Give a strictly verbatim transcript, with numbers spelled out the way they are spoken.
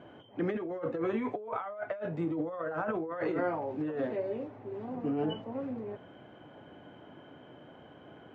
You mean the word, W O R L D, the word, how the word is. World. Yeah. Okay. Yeah. Mm-hmm.